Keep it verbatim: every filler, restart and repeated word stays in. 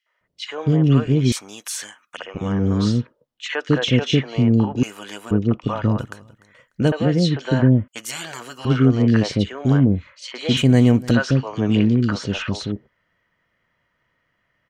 Темные брови, ресницы, прямой нос, четко очерченные губы и волевой подбородок. Добавить сюда идеально выглаженные костюмы, сидящие на нем так, словно мели слишком суд.